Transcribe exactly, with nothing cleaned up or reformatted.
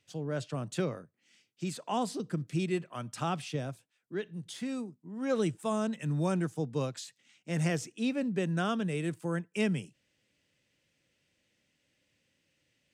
restaurateur. He's also competed on Top Chef, written two really fun and wonderful books, and has even been nominated for an Emmy.